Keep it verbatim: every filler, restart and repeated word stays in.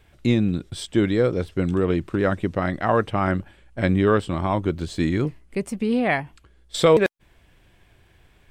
in studio. That's been really preoccupying our time and yours. Nahal, good to see you. Good to be here. So